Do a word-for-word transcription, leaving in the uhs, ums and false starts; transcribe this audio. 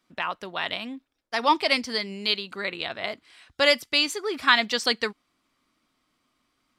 about the wedding. I won't get into the nitty gritty of it, but it's basically kind of just like the